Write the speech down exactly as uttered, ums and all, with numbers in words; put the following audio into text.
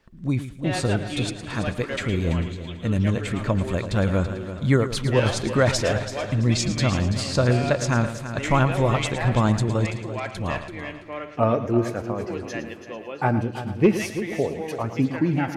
We've also just had a victory in, in a military conflict over Europe's worst aggressor in recent times, so let's have a triumphal arch that combines all those. Well, uh, there was that idea too. And at this point, I think we have